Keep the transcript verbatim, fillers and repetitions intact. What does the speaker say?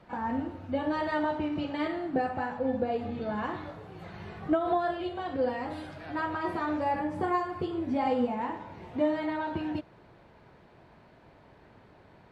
Dengan nama pimpinan Bapak Ubaidillah. Nomor lima belas, nama Sanggar Seranting Jaya dengan nama pimpinan